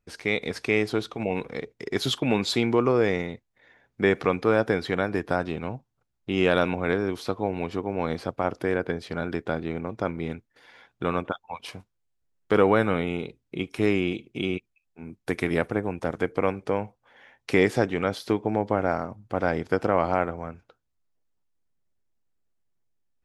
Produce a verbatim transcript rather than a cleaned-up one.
Es que, es que eso es como, un- eh, eso es como un símbolo de, de pronto de atención al detalle, ¿no? Y a las mujeres les gusta como mucho como esa parte de la atención al detalle, ¿no? También lo notan mucho. Pero bueno, y, y que, y, y, mm, te quería preguntar de pronto, ¿qué desayunas tú como para, para irte a trabajar, Juan?